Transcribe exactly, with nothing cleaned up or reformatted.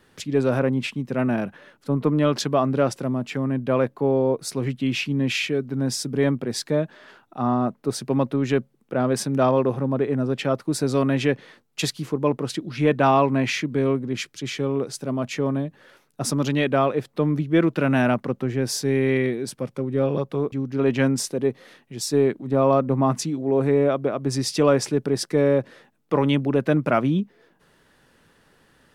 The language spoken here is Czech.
přijde zahraniční trenér. V tomto měl třeba Andrea Stramaccioni daleko složitější než dnes Brian Priske a to si pamatuju, že právě jsem dával dohromady i na začátku sezóny, že český fotbal prostě už je dál, než byl, když přišel Stramaccioni. A samozřejmě dál i v tom výběru trenéra, protože si Sparta udělala to due diligence, tedy že si udělala domácí úlohy, aby, aby zjistila, jestli Priske pro ně bude ten pravý.